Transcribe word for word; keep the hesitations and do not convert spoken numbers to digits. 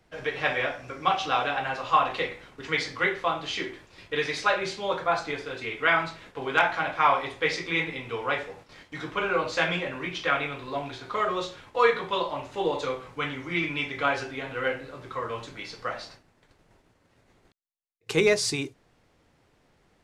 A bit heavier, but much louder, and has a harder kick, which makes it great fun to shoot. It has a slightly smaller capacity of thirty-eight rounds, but with that kind of power, it's basically an indoor rifle. You could put it on semi and reach down even the longest of corridors, or you could pull it on full auto when you really need the guys at the end of the corridor to be suppressed. K S C